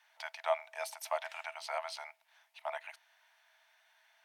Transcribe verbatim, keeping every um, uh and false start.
die dann erste, zweite, dritte Reserve sind. Ich meine, da kriegst